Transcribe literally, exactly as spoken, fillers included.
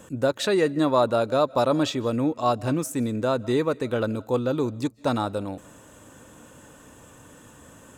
ದಕ್ಷಯಜ್ಞವಾದಾಗ ಪರಮಶಿವನು ಆ ಧನುಸ್ಸಿನಿಂದ ದೇವತೆಗಳನ್ನು ಕೊಲ್ಲಲು ದ್ಯುಕ್ತನಾದನು.